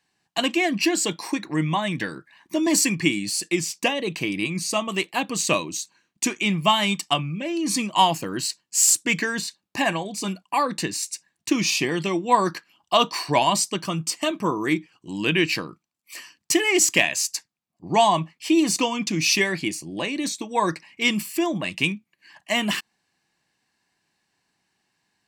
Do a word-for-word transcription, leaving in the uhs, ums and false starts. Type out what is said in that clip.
And again, just a quick reminder, The Missing Piece is dedicating some of the episodes to invite amazing authors, speakers, panels, and artists to share their work across the contemporary literature. Today's guest, Rom, he is going to share his latest work in filmmaking and